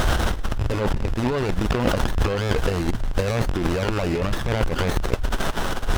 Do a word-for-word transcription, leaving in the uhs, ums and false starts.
El objetivo de Beacon Explorer ocho era estudiar la ionosfera terrestre.